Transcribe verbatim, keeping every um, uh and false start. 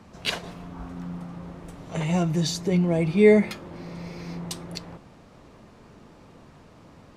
I have this thing right here.